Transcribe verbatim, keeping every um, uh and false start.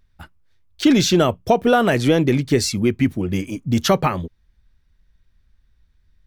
Kilishi na popular Nigerian delicacy wey people dey dey chop am.